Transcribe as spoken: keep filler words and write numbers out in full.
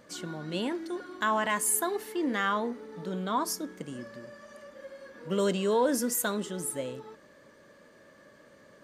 Neste momento, a oração final do nosso trido. Glorioso São José,